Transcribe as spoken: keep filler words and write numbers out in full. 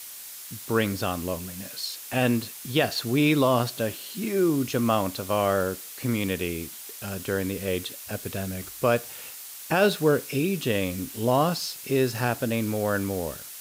brings on loneliness. And yes, we lost a huge amount of our community uh, during the AIDS epidemic, but as we're aging, loss is happening more and more.